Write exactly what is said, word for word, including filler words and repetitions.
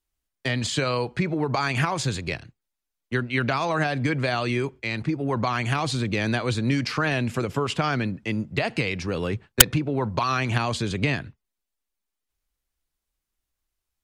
And so people were buying houses again. Your your dollar had good value, and people were buying houses again. That was a new trend for the first time in, in decades, really, that people were buying houses again.